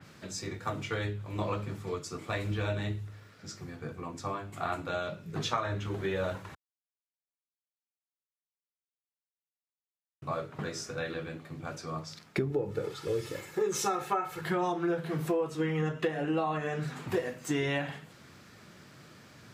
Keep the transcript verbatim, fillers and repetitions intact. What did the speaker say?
and see the country. I'm not looking forward to the plane journey. It's going to be a bit of a long time, and uh, the challenge will be uh, like places that they live in compared to us. Good one, Bill's like it. In South Africa, I'm looking forward to eating a bit of lion, a bit of deer.